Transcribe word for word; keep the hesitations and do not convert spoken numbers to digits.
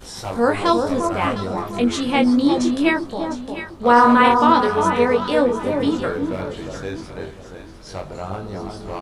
Her health was bad, and she had me to care for, while my father was very ill with a fever.